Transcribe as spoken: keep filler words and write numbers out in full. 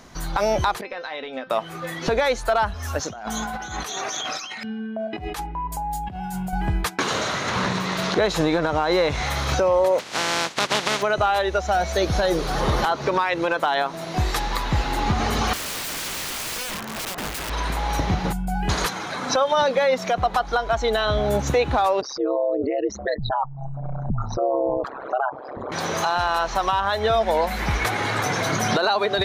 ang African eye ring na to. So guys, tara, let's tayo. Guys, hindi ko na kaya eh. So, muna tayo dito sa steak side at kumain muna tayo. So mga guys, katapat lang kasi ng steakhouse yung Jerry's Pet Shop. So, tara. Uh, samahan nyo ako. Dalawin ulit.